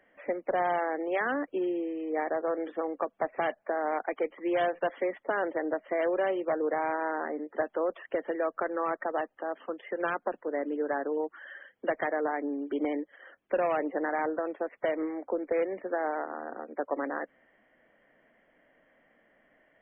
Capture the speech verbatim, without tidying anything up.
Sempre n'hi ha i ara, doncs, un cop passat uh, aquests dies de festa ens hem de seure i valorar entre tots què és allò que no ha acabat de funcionar per poder millorar-ho de cara a l'any vinent. Però en general doncs, estem contents de, de com ha anat.